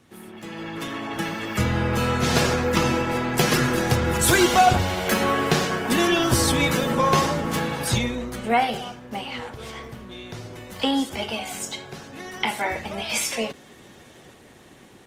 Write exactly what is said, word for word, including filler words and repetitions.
Sweeper, little sweeper boy, it's you. Ray may have the biggest ever in the history of